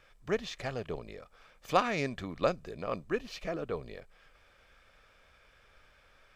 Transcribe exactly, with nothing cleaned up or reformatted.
British Caledonia. Fly into London on British Caledonia.